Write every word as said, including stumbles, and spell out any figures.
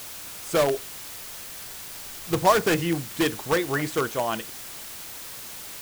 So, the part that he did great research on